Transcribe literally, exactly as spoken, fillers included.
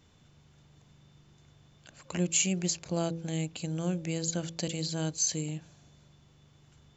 включи бесплатное кино без авторизации